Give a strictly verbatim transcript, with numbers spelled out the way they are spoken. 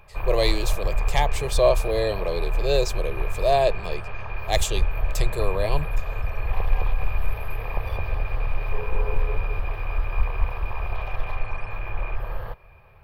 what do I use for, like, a capture software, and what do I do for this, and what do I do for that, and, like, actually tinker around.